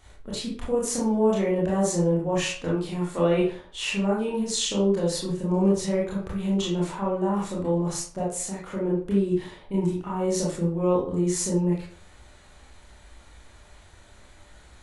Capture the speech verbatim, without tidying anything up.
but he poured some water in a basin and washed them carefully, shrugging his shoulders with a momentary comprehension of how laughable must that sacrament be in the eyes of the worldly cynic.